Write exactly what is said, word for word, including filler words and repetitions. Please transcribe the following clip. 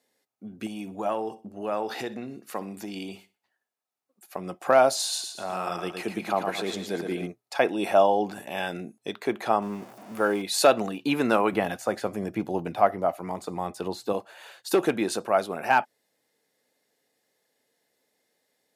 be well well hidden from the from the press. Uh, they, they could, could be conversations, conversations that are being tightly held, and it could come very suddenly. Even though, again, it's like something that people have been talking about for months and months. It'll still still could be a surprise when it happens.